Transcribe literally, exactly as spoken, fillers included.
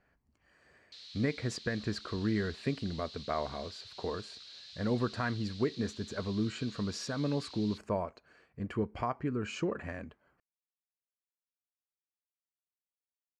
Nick has spent his career thinking about the Bauhaus, of course, and over time he's witnessed its evolution from a seminal school of thought into a popular shorthand